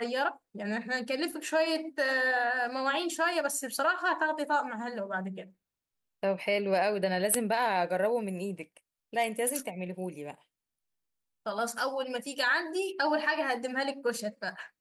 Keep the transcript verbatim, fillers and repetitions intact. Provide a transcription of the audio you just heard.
صغيرة، يعني احنا نكلفك شوية آه، مواعين شوية، بس بصراحة هتاخدي طقم حلو بعد كده. طب حلو قوي ده، انا لازم بقى اجربه من ايدك. لا انت لازم تعمليه لي بقى. خلاص، أول ما تيجي عندي أول حاجة هقدمها لك كشك بقى.